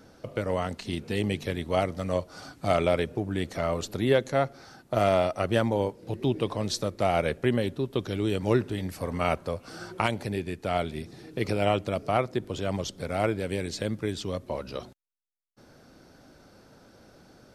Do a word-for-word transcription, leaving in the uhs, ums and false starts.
Però anche i temi che riguardano uh, la Repubblica Austriaca. Uh, abbiamo potuto constatare prima di tutto che lui è molto informato anche nei dettagli e che dall'altra parte possiamo sperare di avere sempre il suo appoggio.